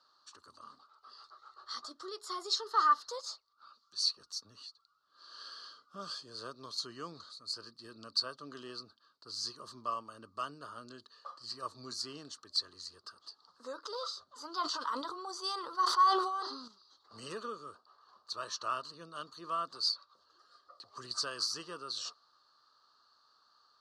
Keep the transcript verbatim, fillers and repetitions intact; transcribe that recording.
Stücke waren. Hat die Polizei Sie schon verhaftet? Bis jetzt nicht. Ach, ihr seid noch zu jung, sonst hättet ihr in der Zeitung gelesen, dass es sich offenbar um eine Bande handelt, die sich auf Museen spezialisiert hat. Wirklich? Sind denn schon andere Museen überfallen worden? Mehrere. Zwei staatliche und ein privates. Die Polizei ist sicher, dass es